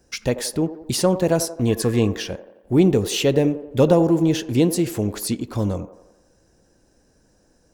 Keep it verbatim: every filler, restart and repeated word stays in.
tekstu i są teraz nieco większe. Windows siedem dodał również więcej funkcji ikonom.